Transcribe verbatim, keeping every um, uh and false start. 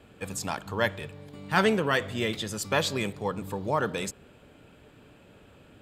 if it's not corrected. Having the right pH is especially important for water-based